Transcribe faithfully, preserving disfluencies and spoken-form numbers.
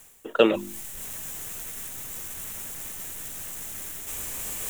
القمم.